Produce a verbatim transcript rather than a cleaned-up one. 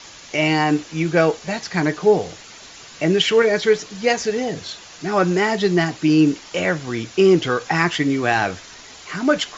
And you go, that's kind of cool. And the short answer is, yes, it is. Now imagine that being every interaction you have. How much